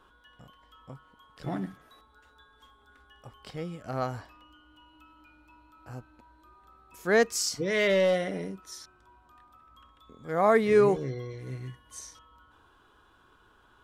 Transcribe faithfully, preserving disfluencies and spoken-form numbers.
Uh, okay. Come on. Okay, uh... Uh... Fritz? Fritz! Where are you? Fritz.